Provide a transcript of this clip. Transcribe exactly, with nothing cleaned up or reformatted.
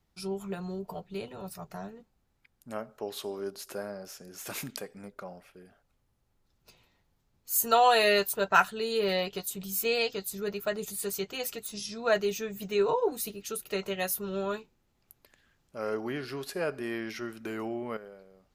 toujours le mot complet, là, on s'entend. Là. Ouais, pour sauver du temps, c'est, c'est une technique qu'on fait. Sinon, euh, tu m'as parlé euh, que tu lisais, que tu jouais des fois à des jeux de société. Est-ce que tu joues à des jeux vidéo ou c'est quelque chose qui t'intéresse moins? Euh, oui, je joue aussi à des jeux vidéo. euh,